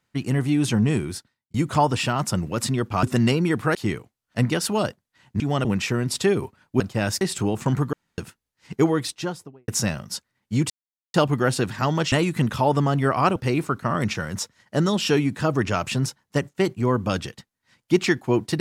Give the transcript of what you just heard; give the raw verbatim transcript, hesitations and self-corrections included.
interviews or news, you call the shots on what's in your pod with the Name Your Price queue. And guess what? You want to insurance too with Podcast tool from Progressive. It works just the way it sounds. You tell Progressive how much, now you can call them on your auto pay for car insurance, and they'll show you coverage options that fit your budget. Get your quote today